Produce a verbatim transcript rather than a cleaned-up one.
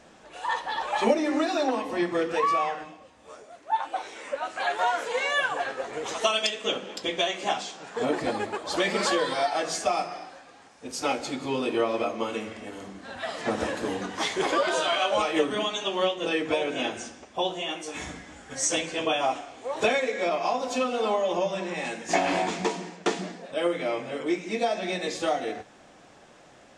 So what do you really want for your birthday, Tom? I thought I made it clear. Big bag of cash. Okay. Just making sure. I, I just thought it's not too cool that you're all about money, you know. It's not that cool. Sorry, I want everyone in the world to hold better hands. Than hold hands and sing Kumbaya. There you go. All the children in the world holding hands. There we go. There, we, you guys are getting it started.